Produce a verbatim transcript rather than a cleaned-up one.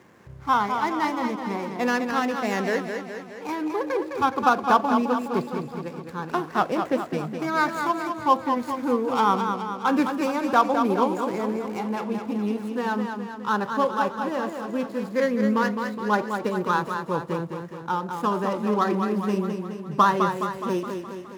Hi, I'm Nina McNay. And I'm Connie Fanders. And we're going to talk about double needle stitching today, Connie. Oh, how interesting. There are so many cultures who um, understand double needles and, and that we can use them on a quilt like this, which is very much like stained glass quilting, um, so that you are using bias tape